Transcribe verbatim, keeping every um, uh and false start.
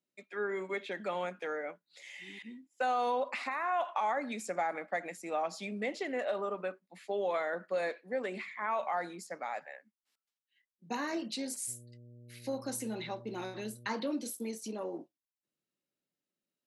through what you're going through. Mm-hmm. So how are you surviving pregnancy loss? You mentioned it a little bit before, but really, how are you surviving? By just focusing on helping others. I don't dismiss, you know,